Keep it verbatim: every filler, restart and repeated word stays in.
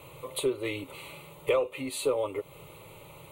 up to the L P cylinder.